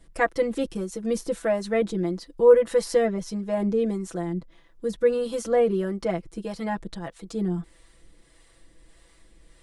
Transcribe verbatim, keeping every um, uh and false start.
Captain Vickers of Mister Frere's regiment, ordered for service in Van Diemen's Land, was bringing his lady on deck to get an appetite for dinner.